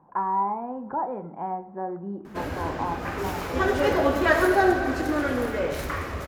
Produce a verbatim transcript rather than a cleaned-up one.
I got in as the lead vocal of. 他们缺的我提了，他们三十几分钟了，对不对？